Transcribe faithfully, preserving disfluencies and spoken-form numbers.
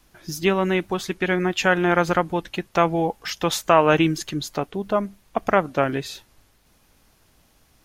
сделанные после первоначальной разработки того, что стало Римским статутом, оправдались.